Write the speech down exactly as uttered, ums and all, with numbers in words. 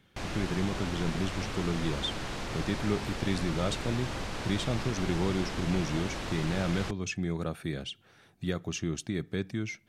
του Ιδρύματος Βυζαντινής Μουσικολογίας, με τίτλο «Οι τρεις διδάσκαλοι, Χρύσανθος Γρηγόριος Χουρμούζιος και η νέα μέθοδος σημειογραφίας, διακοσιοστή επέτειος